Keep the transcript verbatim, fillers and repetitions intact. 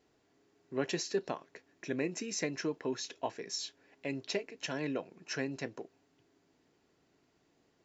Rochester Park, Clementi Central Post Office and Chek Chai Long Chuen Temple.